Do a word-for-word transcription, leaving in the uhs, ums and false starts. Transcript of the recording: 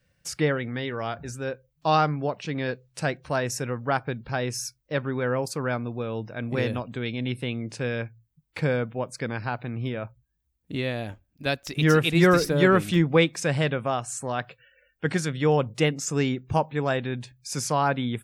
scaring me, right, is that I'm watching it take place at a rapid pace everywhere else around the world, and we're yeah. not doing anything to curb what's going to happen here. Yeah, that's it's, you're a, it is you're, disturbing. You're a few weeks ahead of us, like because of your densely populated society.